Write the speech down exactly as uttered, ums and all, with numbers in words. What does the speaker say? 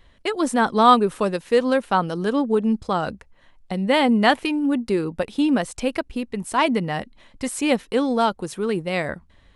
It was not long before the fiddler found the little wooden plug, and then nothing would do but he must take a peep inside the nut to see if ill luck was really there.